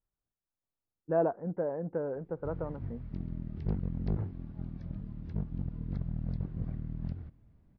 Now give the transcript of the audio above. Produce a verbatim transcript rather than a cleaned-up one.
لا لا، انت انت انت ثلاثة وانا اتنين.